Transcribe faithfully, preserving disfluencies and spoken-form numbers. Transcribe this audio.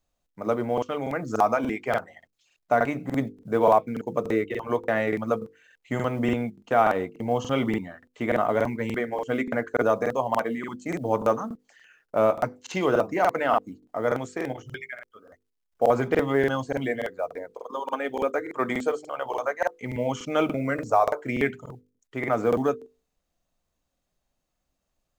मतलब emotional movement ज्यादा लेके आने हैं, ताकि क्योंकि देखो आपने को पता है कि हम लोग क्या है, मतलब ह्यूमन बीइंग क्या है, इमोशनल बीइंग है, ठीक है ना। अगर हम कहीं पे इमोशनली कनेक्ट कर जाते हैं तो हमारे लिए वो चीज बहुत ज्यादा अच्छी हो जाती है अपने आप ही, अगर हम उससे इमोशनली कनेक्ट हो जाए, पॉजिटिव वे में उसे हम लेने लग जाते हैं। तो मतलब उन्होंने बोला था कि प्रोड्यूसर्स ने बोला था कि आप इमोशनल मूवमेंट ज्यादा क्रिएट करो, ठीक है ना। जरूरत